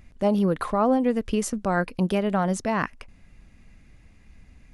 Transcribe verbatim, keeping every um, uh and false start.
Then he would crawl under the piece of bark and get it on his back.